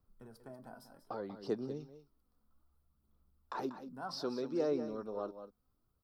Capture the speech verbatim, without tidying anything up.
It is fantastic. Are you kidding me? I no, so maybe I ignored a lot of